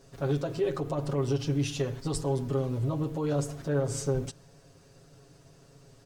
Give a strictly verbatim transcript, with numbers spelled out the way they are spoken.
Także taki Eco-Patrol rzeczywiście został uzbrojony w nowy pojazd. Teraz